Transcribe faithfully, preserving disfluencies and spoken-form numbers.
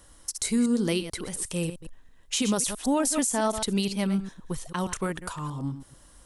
Too late to escape, she must force herself to meet him with outward calm.